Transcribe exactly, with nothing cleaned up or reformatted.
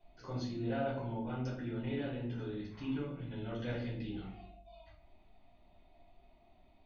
Es considerada como banda pionera dentro del estilo en el norte argentino.